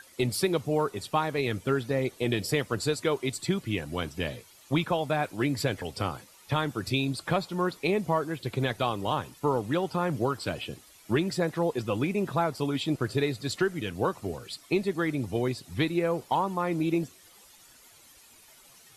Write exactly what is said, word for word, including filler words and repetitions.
In Singapore, it's five a.m. Thursday, and in San Francisco, it's two p.m. Wednesday. We call that Ring Central Time. Time for teams, customers, and partners to connect online for a real-time work session. Ring Central is the leading cloud solution for today's distributed workforce, integrating voice, video, online meetings.